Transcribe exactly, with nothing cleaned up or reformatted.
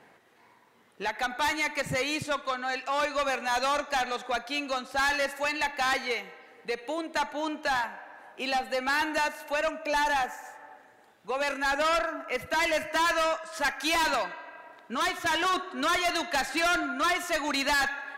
La campaña que se hizo con el hoy gobernador Carlos Joaquín González fue en la calle, de punta a punta, y las demandas fueron claras. Gobernador, está el Estado saqueado. No hay salud, no hay educación, no hay seguridad.